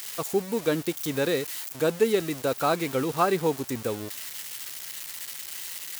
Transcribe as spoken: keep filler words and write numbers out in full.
ಹುಬ್ಬು ಗಂಟಿಕ್ಕಿದರೆ ಗದ್ದೆಯಲ್ಲಿದ್ದ ಕಾಗೆಗಳು ಹಾರಿಹೋಗುತ್ತಿದ್ದವು.